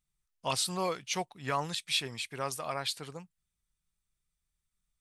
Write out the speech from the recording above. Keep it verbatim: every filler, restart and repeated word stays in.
Aslında o çok yanlış bir şeymiş. Biraz da araştırdım.